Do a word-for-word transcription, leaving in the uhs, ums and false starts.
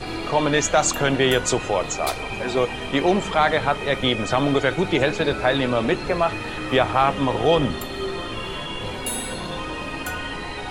gekommen ist, das können wir jetzt sofort sagen. Also die Umfrage hat ergeben, es haben ungefähr gut die Hälfte der Teilnehmer mitgemacht. Wir haben rund